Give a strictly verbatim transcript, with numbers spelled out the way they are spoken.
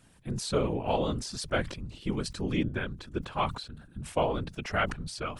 and so, all unsuspecting, he was to lead them to the toxin and fall into the trap himself.